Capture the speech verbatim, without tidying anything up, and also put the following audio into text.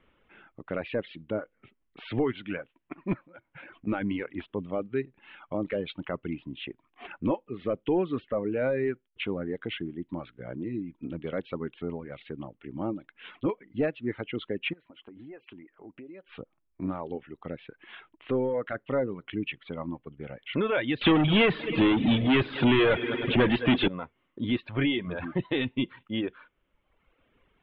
У карася всегда свой взгляд на мир из-под воды. Он, конечно, капризничает. Но зато заставляет человека шевелить мозгами и набирать с собой целый арсенал приманок. Ну, я тебе хочу сказать честно, что если упереться на ловлю карася, то, как правило, ключик все равно подбираешь. Ну да, если он есть, и если у тебя действительно есть время и